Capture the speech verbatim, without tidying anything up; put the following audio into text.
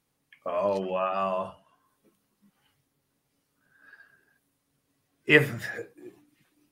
Oh, wow. If